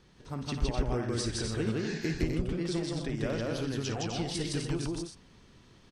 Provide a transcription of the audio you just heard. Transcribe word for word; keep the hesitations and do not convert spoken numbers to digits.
Un petit peu ras-le-bol de ces conneries, et donc les embouteillages de jeunes gens qui essayent de bosser.